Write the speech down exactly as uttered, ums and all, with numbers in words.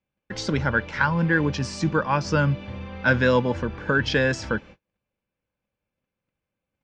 So we have our calendar, which is super awesome, available for purchase for